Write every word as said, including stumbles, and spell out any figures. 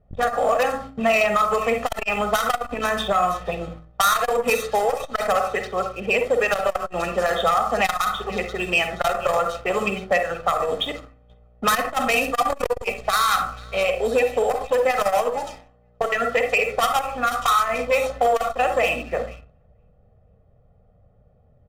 De agora, né, nós ofertaremos a vacina Janssen para o reforço daquelas pessoas que receberam a dose única da Janssen, né, a partir do recebimento das doses pelo Ministério da Saúde. Mas também vamos ofertar é, o reforço heterólogo, podendo ser feito com a vacina Pfizer ou AstraZeneca.